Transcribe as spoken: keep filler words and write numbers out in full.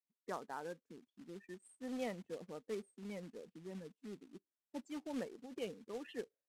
表达的主题，就是思念者和被思念者之间的距离。它几乎每一部电影都是